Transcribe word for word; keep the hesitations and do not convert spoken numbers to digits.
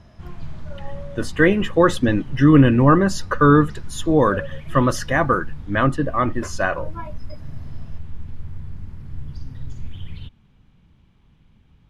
The strange horseman drew an enormous, curved sword from a scabbard mounted on his saddle.